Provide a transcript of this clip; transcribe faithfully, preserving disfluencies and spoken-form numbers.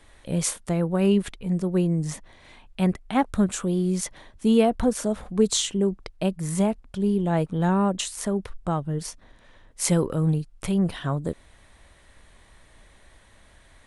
as they waved in the winds, and apple trees, the apples of which looked exactly like large soap bubbles. So only think how the